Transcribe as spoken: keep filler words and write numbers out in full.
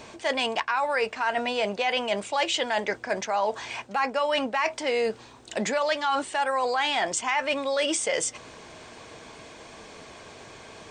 strengthening our economy and getting inflation under control by going back to drilling on federal lands, having leases.